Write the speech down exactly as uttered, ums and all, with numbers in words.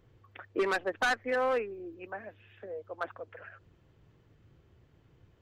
ir más despacio y, y más eh, con más control.